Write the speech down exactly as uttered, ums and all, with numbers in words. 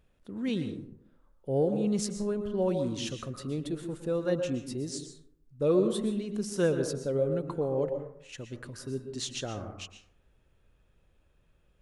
three. All municipal employees shall continue to fulfill their duties. Those who leave the service of their own accord shall be considered discharged.